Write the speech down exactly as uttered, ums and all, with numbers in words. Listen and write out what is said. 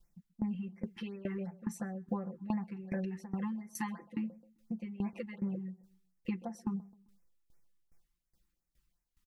Me dijiste que habías pasado por, bueno, que la relación era un desastre y tenías que terminar. ¿Qué pasó?